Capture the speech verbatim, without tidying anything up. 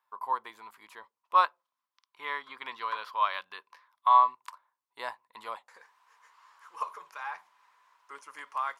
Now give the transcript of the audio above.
record these in the future. But here, you can enjoy this while I edit it. Um, yeah, enjoy. Welcome back. Booth Review Podcast.